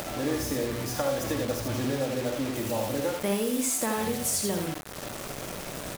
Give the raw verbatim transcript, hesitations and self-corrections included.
Res je izhajalo iz tega, da smo želeli delati nekaj dobrega. They started slow.